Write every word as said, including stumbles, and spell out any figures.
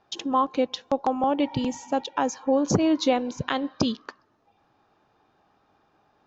market for commodities such as wholesale gems and teak.